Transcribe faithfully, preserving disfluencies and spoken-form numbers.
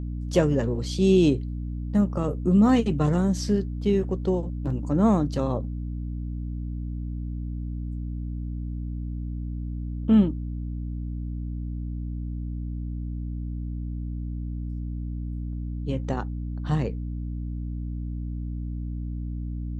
ちゃうだろうし、なんかうまいバランスっていうことなのかな、じゃあ。うん、言えた。はい。